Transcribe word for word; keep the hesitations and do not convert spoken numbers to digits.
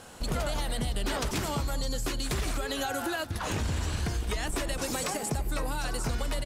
They haven't had enough. You know I'm running the city, running out of luck. Yeah, I said that with my chest. I flow hard. It's no wonder.